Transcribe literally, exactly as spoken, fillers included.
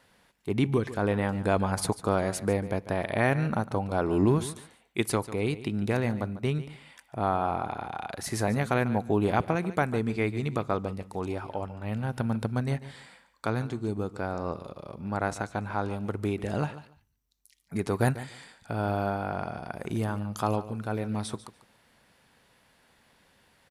Jadi buat kalian yang nggak masuk ke S B M P T N atau nggak lulus, it's okay, tinggal yang penting uh, sisanya kalian mau kuliah. Apalagi pandemi kayak gini bakal banyak kuliah online lah teman-teman ya. Kalian juga bakal merasakan hal yang berbeda lah, gitu kan. Uh, yang kalaupun kalian masuk